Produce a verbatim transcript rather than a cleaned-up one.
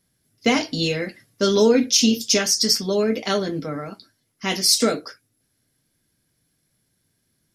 That year, the Lord Chief Justice Lord Ellenborough had a stroke.